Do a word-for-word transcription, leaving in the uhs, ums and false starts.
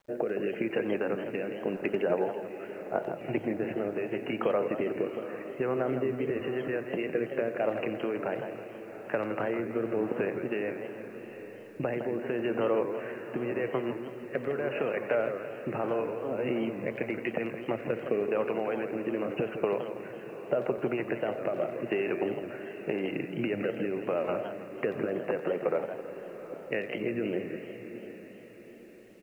করে যে ফিউচার নির্ধারণ যে আমি কোন দিকে যাবো, দিক নির্দেশনা দেয় যে কি করা উচিত এরপর। যেমন আমি যে বিদেশে যেতে যাচ্ছি এটার একটা কারণ কিন্তু ওই ভাই, কারণ ভাই বলছে যে ভাই বলছে যে ধরো তুমি যদি এখন অ্যাব্রোডে আসো একটা ভালো এই একটা ডিগ্রিতে মাস্টার্স করো, যে অটোমোবাইলে তুমি যদি মাস্টার্স করো তারপর তুমি একটা চান্স পাবা যে এরকম এই বিএমডাব্লিউ বা টেসলাতে অ্যাপ্লাই করা আর কি। এই জন্যই